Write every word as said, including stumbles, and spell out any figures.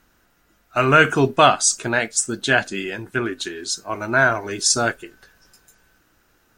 A local bus connects the jetty and villages on an hourly circuit.